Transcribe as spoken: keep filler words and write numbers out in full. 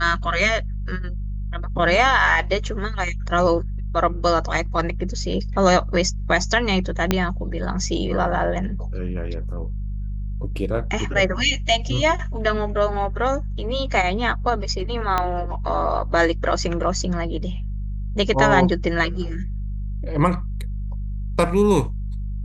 Korea, hmm, drama Korea ada cuma nggak yang terlalu memorable atau ikonik gitu sih. Kalau west western ya itu tadi yang aku bilang si La La Land. Eh, iya iya tahu. Kukira Eh, kita by the way, thank you hmm, ya udah ngobrol-ngobrol. Ini kayaknya aku habis ini mau eh, balik browsing-browsing lagi deh. Jadi kita oh lanjutin lagi ya. emang tar dulu